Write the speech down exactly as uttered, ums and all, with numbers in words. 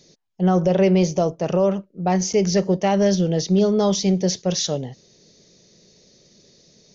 En el darrer mes del terror van ser executades unes mil nou-centes persones.